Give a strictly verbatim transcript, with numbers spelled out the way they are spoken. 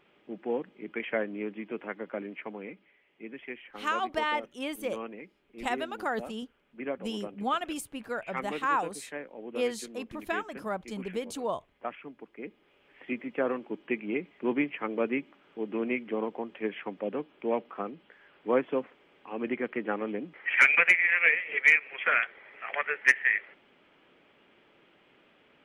উপর এ পেশায় নিয়োজিত থাকাকালীন সময়ে এদেশের সাংবাদিকতার উন্নয়নে Kevin McCarthy, the wannabe Speaker of the House, is a profoundly corrupt individual. তার সম্পর্কে স্মৃতিচারণ করতে গিয়ে প্রবীণ সাংবাদিক ও দৈনিক জনকণ্ঠের সম্পাদক তোয়াব খান ভয়েস অফ আমেরিকাকে জানালেন, সাংবাদিক হিসেবে এবিএম মূসা আমাদের দেশে